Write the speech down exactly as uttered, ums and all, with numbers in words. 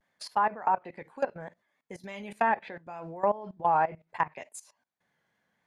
fiber optic equipment is manufactured by World Wide Packets.